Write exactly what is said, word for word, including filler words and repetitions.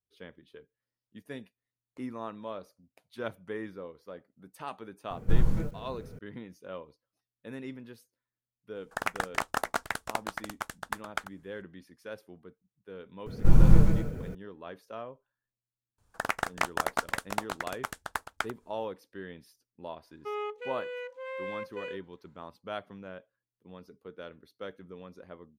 championship. You think Elon Musk, Jeff Bezos, like the top of the top, they've all experienced L's. And then even just the the obviously you don't have to be there to be successful, but the most successful people in your lifestyle, in your lifestyle, in your life, they've all experienced losses. But the ones who are able to bounce back from that, the ones that put that in perspective, the ones that have a